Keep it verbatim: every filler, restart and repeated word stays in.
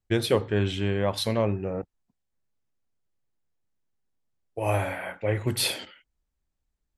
Bien sûr, P S G, Arsenal. euh, Ouais, bah écoute.